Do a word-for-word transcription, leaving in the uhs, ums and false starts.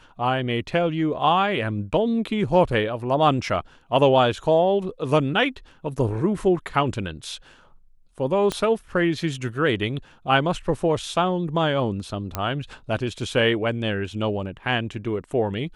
I may tell you I am Don Quixote of La Mancha, otherwise called the Knight of the Rueful Countenance. For though self-praise is degrading, I must perforce sound my own sometimes, that is to say, when there is no one at hand to do it for me,